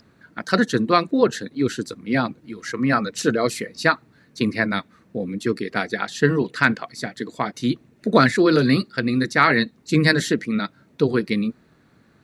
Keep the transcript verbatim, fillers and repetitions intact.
啊，它的诊断过程又是怎么样的？有什么样的治疗选项？今天呢，我们就给大家深入探讨一下这个话题。不管是为了您和您的家人，今天的视频呢，都会给您